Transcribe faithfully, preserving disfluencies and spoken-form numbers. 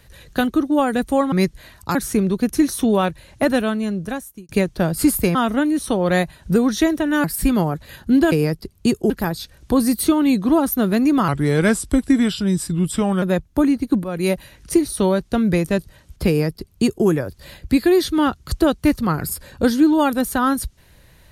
kanë kërkuar reformit arsim duke cilësuar edhe rënien drastike të sistemit rënjësore dhe urgjente në arsimor, ndërhet i urkaq pozicioni i gruas në vendimarrje, respektivisht në institucione dhe politikëbërje cilësohet të mbetet të jetë i ullët. Pikërisht më këtë tetë mars është zhvilluar dhe seancë